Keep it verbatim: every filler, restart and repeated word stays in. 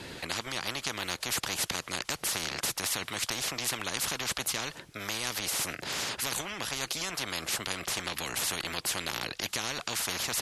Dann haben mir einige meiner Gesprächspartner erzählt. Deshalb möchte ich in diesem Live-Radio-Spezial mehr wissen. Warum reagieren die Menschen beim Thema Wolf so emotional, egal auf welcher